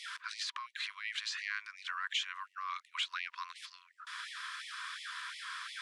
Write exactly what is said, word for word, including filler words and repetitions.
As he spoke, he waved his hand in the direction of a rug which lay upon the floor.